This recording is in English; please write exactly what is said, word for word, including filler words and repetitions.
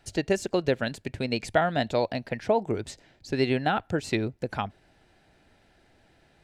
statistical difference between the experimental and control groups, so they do not pursue the comp.